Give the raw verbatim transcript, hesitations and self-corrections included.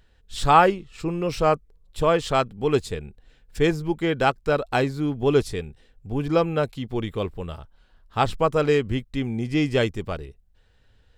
সাই শূন্য সাত ছয় সাত বলেছেন, ফেসবুকে ডাক্তার আইজু বলেছেন, বুঝলাম না কি পরিকল্পনা, হাসপাতালে ভিকটিম নিজেই যাইতে পারে